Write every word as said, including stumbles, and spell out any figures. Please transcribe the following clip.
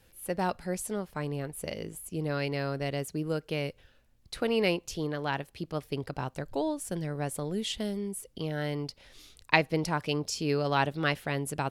It's about personal finances. You know, I know that as we look at twenty nineteen, a lot of people think about their goals and their resolutions. And I've been talking to a lot of my friends about